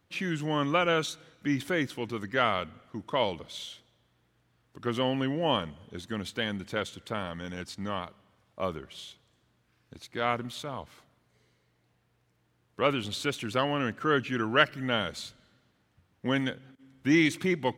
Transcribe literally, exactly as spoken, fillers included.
choose one. Let us be faithful to the God who called us. Because only one is going to stand the test of time, and it's not others. It's God himself. Brothers and sisters, I want to encourage you to recognize when these people